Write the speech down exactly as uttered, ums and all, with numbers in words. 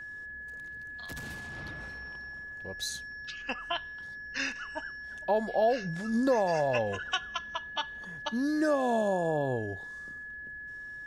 Whoops. Oh, oh, no! No!